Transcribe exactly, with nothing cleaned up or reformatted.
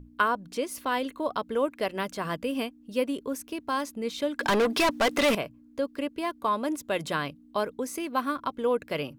आप जिस फ़ाइल को अपलोड करना चाहते हैं यदि उसके पास निःशुल्क अनुज्ञा पत्र है तो कृपया कॉमन्स पर जाएँ और उसे वहाँ अपलोड करें।